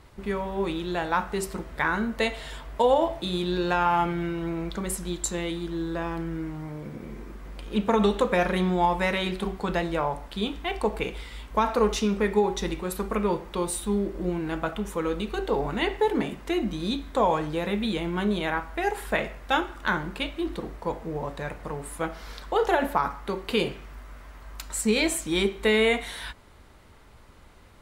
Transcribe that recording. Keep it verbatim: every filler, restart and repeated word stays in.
il latte struccante o il, um, come si dice, il, um, il prodotto per rimuovere il trucco dagli occhi. Ecco che quattro o cinque gocce di questo prodotto su un batuffolo di cotone permette di togliere via in maniera perfetta anche il trucco waterproof. Oltre al fatto che se siete